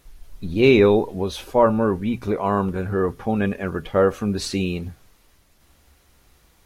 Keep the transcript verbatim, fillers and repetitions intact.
Yale was far more weakly armed than her opponent and retired from the scene.